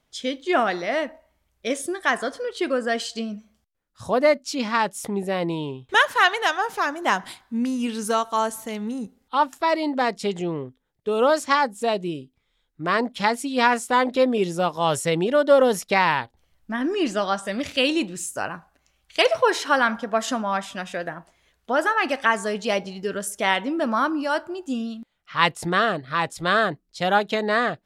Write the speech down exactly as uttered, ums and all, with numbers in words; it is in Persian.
چه جالب. اسم غذاتون رو چی گذاشتین؟ خودت چی حدس میزنی؟ من فهمیدم من فهمیدم میرزا قاسمی. آفرین بچه جون، درست حدس زدی. من کسی هستم که میرزا قاسمی رو درست کرد. من میرزا قاسمی خیلی دوست دارم. خیلی خوشحالم که با شما آشنا شدم. بازم اگه غذای جدیدی درست کردیم به ما هم یاد میدین؟ حتما حتما، چرا که نه.